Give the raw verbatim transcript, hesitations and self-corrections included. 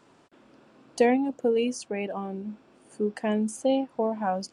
During a police raid on Fukienese whorehouse,